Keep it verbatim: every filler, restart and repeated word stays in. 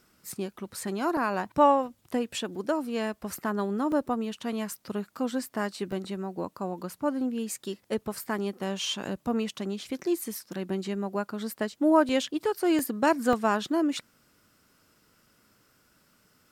istnieje klub seniora, ale po tej przebudowie powstaną nowe pomieszczenia, z których korzystać będzie mogło koło gospodyń wiejskich. Powstanie też pomieszczenie świetlicy, z której będzie mogła korzystać młodzież. I to, co jest bardzo ważne, myślę,